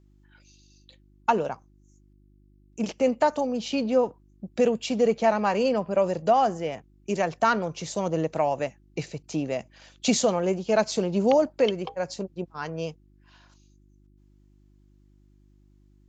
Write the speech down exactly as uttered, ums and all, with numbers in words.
Allora, il tentato omicidio per uccidere Chiara Marino per overdose, in realtà non ci sono delle prove effettive. Ci sono le dichiarazioni di Volpe e le dichiarazioni di Magni.